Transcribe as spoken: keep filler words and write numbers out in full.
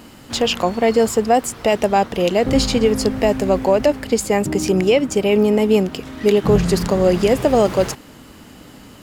Шашков родился двадцать пятого апреля тысяча девятьсот пятого года в крестьянской семье в деревне Новинки Великоустюгского уезда Вологодской.